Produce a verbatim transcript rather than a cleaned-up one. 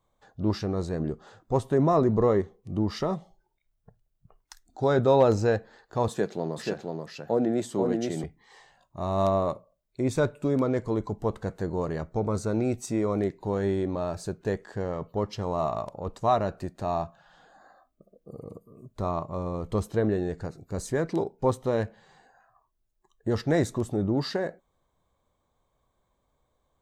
duše na zemlju. Postoji mali broj duša koje dolaze kao svjetlonoše. svjetlonoše. Oni nisu Oni u većini. Nisu. A, I sad tu ima nekoliko podkategorija. Pomazanici, oni kojima se tek počela otvarati ta, ta, to stremljenje ka, ka svjetlu. Postoje još neiskusne duše